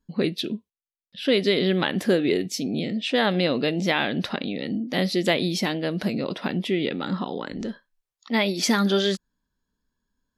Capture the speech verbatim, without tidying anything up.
会煮，所以这也是蛮特别的经验。虽然没有跟家人团圆，但是在异乡跟朋友团聚也蛮好玩的。那以上就是